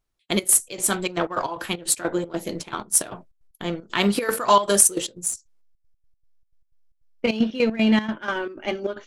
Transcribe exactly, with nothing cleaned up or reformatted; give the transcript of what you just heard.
And it's it's something that we're all kind of struggling with in town. So I'm I'm here for all those solutions. Thank you, Raina, um, and look